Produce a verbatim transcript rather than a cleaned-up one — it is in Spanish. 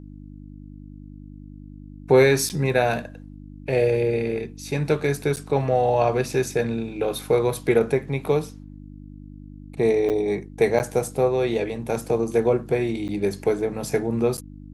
Pues mira, eh, siento que esto es como a veces en los fuegos pirotécnicos, que te gastas todo y avientas todos de golpe y después de unos segundos